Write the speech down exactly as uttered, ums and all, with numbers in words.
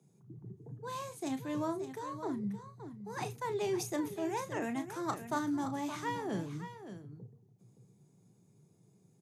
Where's everyone, Where's everyone gone? gone? What if I lose them forever and I can't find my way home?